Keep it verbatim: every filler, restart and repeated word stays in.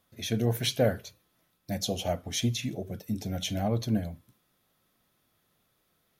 is erdoor versterkt, net zoals haar positie op het internationale toneel.